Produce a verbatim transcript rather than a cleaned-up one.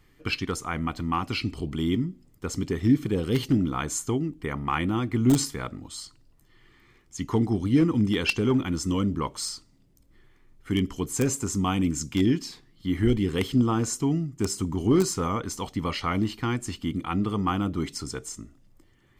besteht aus einem mathematischen Problem, das mit der Hilfe der Rechnungsleistung der Miner gelöst werden muss. Sie konkurrieren um die Erstellung eines neuen Blocks. Für den Prozess des Minings gilt, je höher die Rechenleistung, desto größer ist auch die Wahrscheinlichkeit, sich gegen andere Miner durchzusetzen.